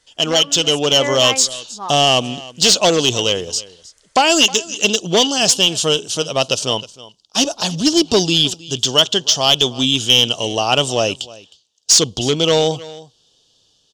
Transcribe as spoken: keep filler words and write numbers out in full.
and right to the whatever else. Um, just utterly hilarious. Finally, and one last thing for, for about the film. I, I really believe the director tried to weave in a lot of like subliminal